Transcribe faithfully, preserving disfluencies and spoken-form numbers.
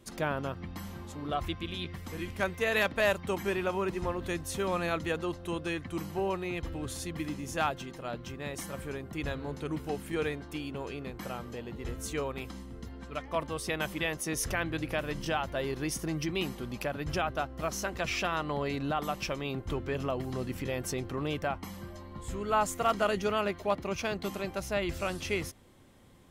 Scana sulla Fipili. Per il cantiere aperto per i lavori di manutenzione al viadotto del Turboni, possibili disagi tra Ginestra Fiorentina e Montelupo Fiorentino in entrambe le direzioni. Sul raccordo Siena-Firenze, scambio di carreggiata e il restringimento di carreggiata tra San Casciano e l'allacciamento per la uno di Firenze in Pruneta. Sulla strada regionale quattrocentotrentasei Francesca